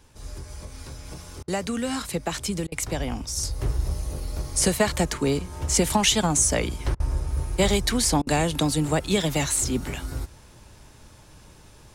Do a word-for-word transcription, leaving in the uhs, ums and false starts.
La douleur fait partie de l'expérience. Se faire tatouer, c'est franchir un seuil. Veretout s'engage dans une voie irréversible.